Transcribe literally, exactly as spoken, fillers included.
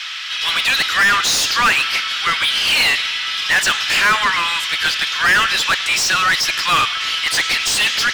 When we do the ground strike, where we hit, that's a power move because the ground is what decelerates the club. It's a concentric